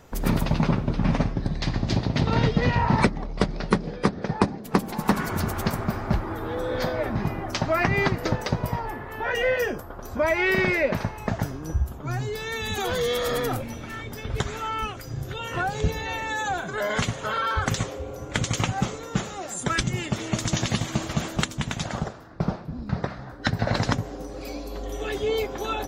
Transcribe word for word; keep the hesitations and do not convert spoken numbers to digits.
Свои! Свои!